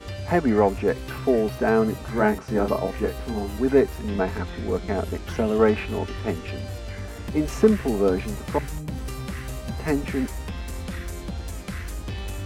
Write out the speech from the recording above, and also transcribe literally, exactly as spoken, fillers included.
Heavier object falls down, it drags the other object along with it, and you may have to work out the acceleration or the tension. In simple versions, the tension